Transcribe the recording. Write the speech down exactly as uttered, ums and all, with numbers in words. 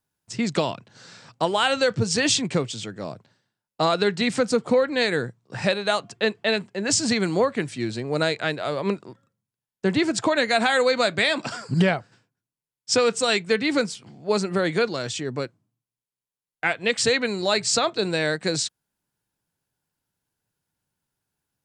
He's gone. A lot of their position coaches are gone. Uh, their defensive coordinator headed out, and and and this is even more confusing. When I, I I'm their defense coordinator got hired away by Bama. Yeah. So it's like their defense wasn't very good last year, but at Nick Saban liked something there because